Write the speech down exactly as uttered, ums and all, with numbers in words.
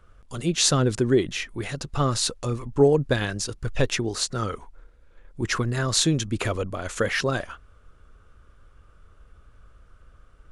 On each side of the ridge we had to pass over broad bands of perpetual snow, which were now soon to be covered by a fresh layer.